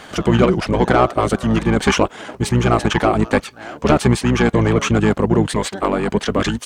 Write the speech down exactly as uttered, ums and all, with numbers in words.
Předpovídali už mnohokrát a zatím nikdy nepřišla. Myslím, že nás nečeká ani teď. Pořád si myslím, že je to nejlepší naděje pro budoucnost, ale je potřeba říct,